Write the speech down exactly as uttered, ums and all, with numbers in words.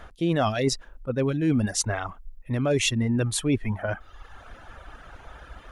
Keen eyes, but they were luminous now, an emotion in them sweeping her.